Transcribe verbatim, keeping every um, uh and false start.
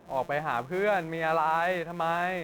ออกไปหาเพื่อนมีอะไรทำไม